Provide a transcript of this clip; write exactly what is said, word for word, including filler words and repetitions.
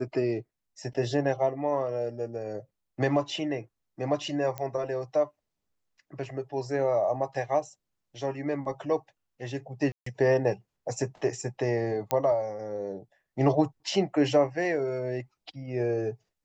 C'était, c'était généralement euh, le- le- mes matinées. Mes matinées avant d'aller au taf, ben, je me posais à, à ma terrasse, j'allumais ma clope et j'écoutais du P N L. Ah, C'était, c'était voilà, euh, une routine que j'avais euh, et qui, euh,